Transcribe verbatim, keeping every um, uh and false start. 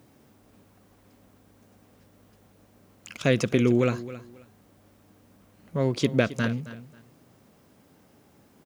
ใครจะไปรู้ล่ะว่ากูคิดแบบนั้น